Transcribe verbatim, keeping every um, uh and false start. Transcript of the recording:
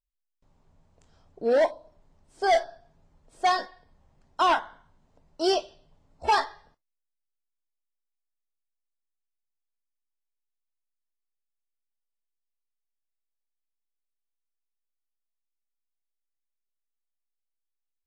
五、四、三、二、一，换。